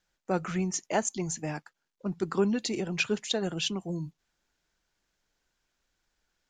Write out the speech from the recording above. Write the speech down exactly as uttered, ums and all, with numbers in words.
war Greens Erstlingswerk und begründete ihren schriftstellerischen Ruhm.